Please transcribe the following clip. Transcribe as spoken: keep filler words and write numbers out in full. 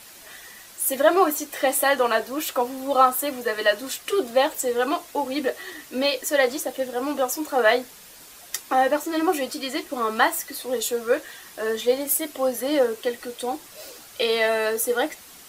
C'est vraiment aussi très sale dans la douche, quand vous vous rincez vous avez la douche toute verte, c'est vraiment horrible. Mais cela dit ça fait vraiment bien son travail. Euh, personnellement je l'ai utilisé pour un masque sur les cheveux, euh, je l'ai laissé poser euh, quelques temps. Et euh, c'est vrai que